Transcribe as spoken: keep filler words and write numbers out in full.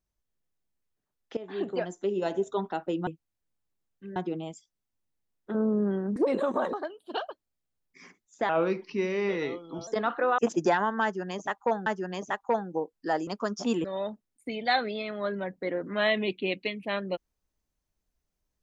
Qué rico, Yo, unos pejibayes con café y ma- mayonesa. mm, y no me avanza. ¿Sabe qué? Usted no ha probado que se llama mayonesa con mayonesa Congo, la línea con chile. No, sí la vi en Walmart, pero madre, me quedé pensando.